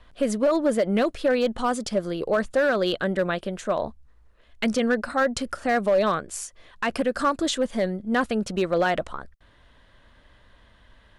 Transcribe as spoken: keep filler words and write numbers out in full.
His will was at no period positively or thoroughly under my control. And in regard to clairvoyance, I could accomplish with him nothing to be relied upon.